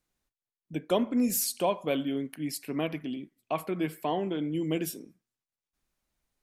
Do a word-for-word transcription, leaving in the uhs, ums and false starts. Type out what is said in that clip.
The company's stock value increased dramatically after they found a new medicine.